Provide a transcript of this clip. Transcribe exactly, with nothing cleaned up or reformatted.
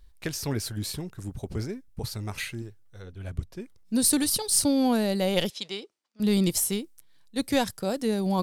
Quelles sont les solutions que vous proposez pour ce marché euh, de la beauté ? Nos solutions sont euh, la R F I D, le N F C, le Q R code euh, ou